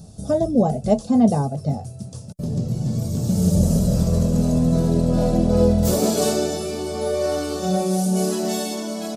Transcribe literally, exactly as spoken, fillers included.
පළමුවරට කැනඩාවට.